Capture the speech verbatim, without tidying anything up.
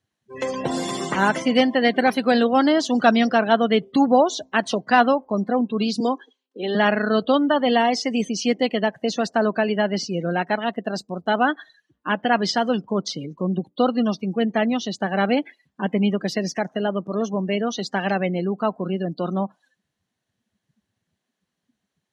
Accidente de tráfico en Lugones. Un camión cargado de tubos ha chocado contra un turismo en la rotonda de la A ese diecisiete que da acceso a esta localidad de Siero. La carga que transportaba ha atravesado el coche. El conductor de unos cincuenta años está grave, ha tenido que ser excarcelado por los bomberos, está grave en el U C A, ocurrido en torno